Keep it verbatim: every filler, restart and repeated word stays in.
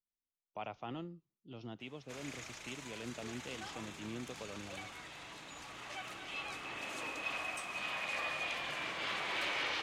Para Fanon, los nativos deben resistir violentamente el sometimiento colonial.